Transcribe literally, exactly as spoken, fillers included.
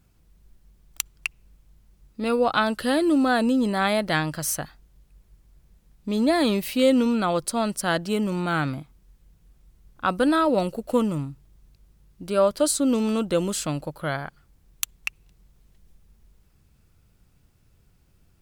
Mewɔ ankaa enum a ne nyinaa yɛ dankasa. Minyaa mfe enum na wɔtɔɔ ntade enum maa me. Abena wɔ nkokɔ num. Deɛ ɔtɔ so num no da mu sonko koraa.